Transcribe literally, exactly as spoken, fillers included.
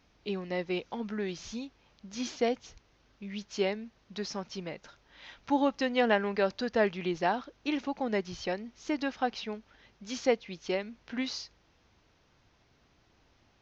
Et on avait en bleu ici dix-sept huitièmes de centimètre. Pour obtenir la longueur totale du lézard, il faut qu'on additionne ces deux fractions, dix-sept huitièmes plus